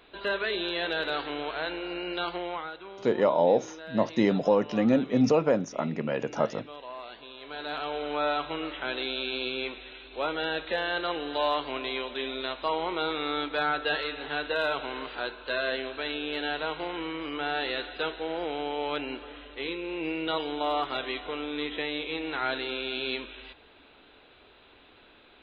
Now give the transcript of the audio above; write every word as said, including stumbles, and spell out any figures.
er auf, nachdem Reutlingen Insolvenz angemeldet hatte. وما كان الله ليضل قوما بعد إذ هداهم حتى يبين لهم ما يتقون إن الله بكل شيء عليم.